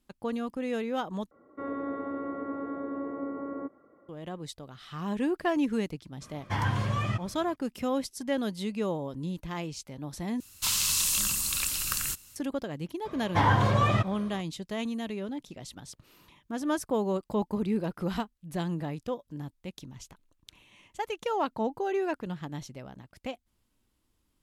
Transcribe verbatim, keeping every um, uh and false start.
学校に送るよりはもっと選ぶ人がはるかに増えてきまして、おそらく教室での授業に対しての先生することができなくなるので、オンライン主体になるような気がします。ますます高校、高校留学は残骸となってきました。さて今日は高校留学の話ではなくて